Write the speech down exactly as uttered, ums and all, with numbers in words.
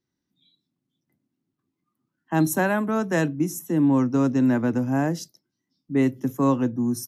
همسرم را در بیست مرداد نود و هشت به اتفاق دوست